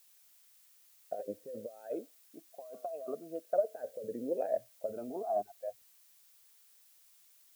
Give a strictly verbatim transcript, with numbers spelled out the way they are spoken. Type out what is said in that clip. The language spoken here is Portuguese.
Aí você vai e corta ela do jeito que ela tá, quadrangular, quadrangular, né?